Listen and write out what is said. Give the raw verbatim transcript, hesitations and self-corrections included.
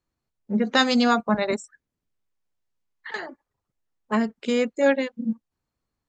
Yo también iba a poner eso. ¿A qué teorema?